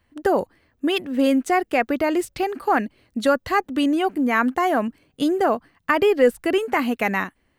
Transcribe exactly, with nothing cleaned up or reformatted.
ᱫᱚ ᱢᱤᱫ venture capitalist ᱴᱷᱮᱱ ᱠᱷᱚᱱ ᱡᱚᱛᱷᱟᱛ ᱵᱤᱱᱤᱭᱳᱜ ᱧᱟᱢ ᱛᱟᱭᱚᱢ ᱤᱧ ᱫᱚ ᱟᱹᱰᱤ ᱨᱟᱹᱥᱠᱟᱹ ᱨᱤᱧ ᱛᱟᱦᱮᱸ ᱠᱟᱱᱟ ᱾